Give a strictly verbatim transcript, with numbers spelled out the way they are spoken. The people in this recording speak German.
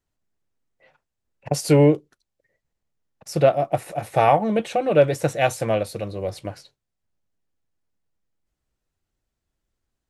Hast du, hast du da Er Erfahrung mit schon oder ist das erste Mal, dass du dann sowas machst?